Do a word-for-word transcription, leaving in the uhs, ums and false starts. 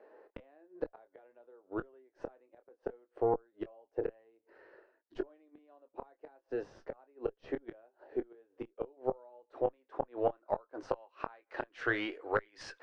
And I've got another really exciting episode for y'all today. Joining me on the podcast is Scotty Lechuga, who is the overall twenty twenty-one Arkansas High Country Race